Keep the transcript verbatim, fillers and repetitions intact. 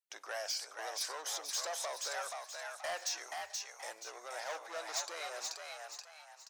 Degrassi. We're going to throw some stuff out there at you, and we're going to help you understand